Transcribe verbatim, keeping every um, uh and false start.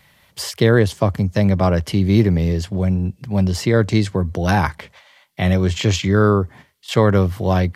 scariest fucking thing about a T V to me is when when the C R Ts were black and it was just your sort of like